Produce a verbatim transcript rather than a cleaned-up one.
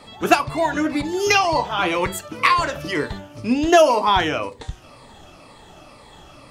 Without corn, there would be no Ohio. It's out of here. No Ohio.